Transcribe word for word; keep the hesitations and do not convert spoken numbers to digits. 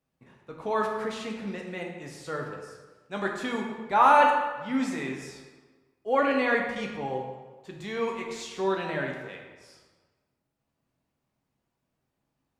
The core of Christian commitment is service. Number two, God uses ordinary people to do extraordinary things.